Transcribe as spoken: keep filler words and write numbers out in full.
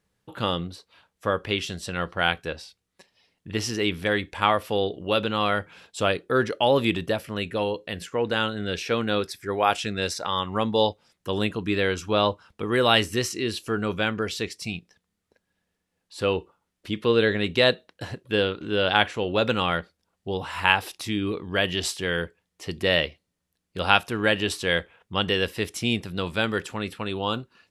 outcomes for our patients in our practice. This is a very powerful webinar, so I urge all of you to definitely go and scroll down in the show notes. If you're watching this on Rumble, the link will be there as well. But realize this is for November sixteenth. So people that are going to get the, the actual webinar will have to register today. You'll have to register Monday the fifteenth of November twenty twenty-one